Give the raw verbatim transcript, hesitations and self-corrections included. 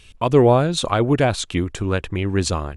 Otherwise, I would ask you to let me resign.